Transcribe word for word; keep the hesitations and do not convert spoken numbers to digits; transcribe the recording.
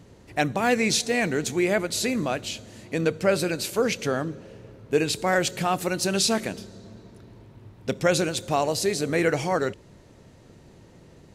And by these standards, we haven't seen much in the president's first term that inspires confidence in a second. The president's policies have made it harder